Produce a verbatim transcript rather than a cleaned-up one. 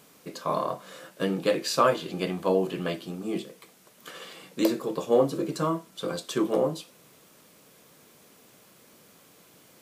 guitar and get excited and get involved in making music. These are called the horns of a guitar, so it has two horns.